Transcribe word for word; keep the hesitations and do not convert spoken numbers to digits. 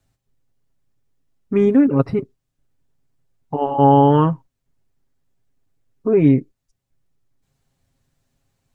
มีด้วยเหรอที่อ๋อเฮ้ย